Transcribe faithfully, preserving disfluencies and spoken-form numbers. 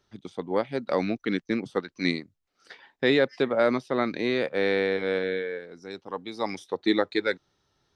واحد قصاد واحد أو ممكن اتنين قصاد اتنين. هي بتبقى مثلا ايه، آه زي ترابيزة مستطيلة كده